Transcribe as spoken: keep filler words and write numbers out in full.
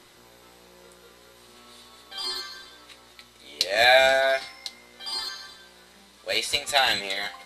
Yeah. Wasting time here.